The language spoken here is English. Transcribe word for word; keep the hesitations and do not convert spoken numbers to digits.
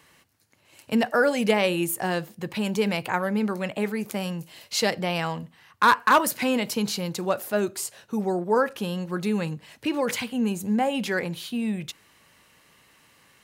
In the early days of the pandemic, I remember when everything shut down, I, I was paying attention to what folks who were working were doing. People were taking these major and huge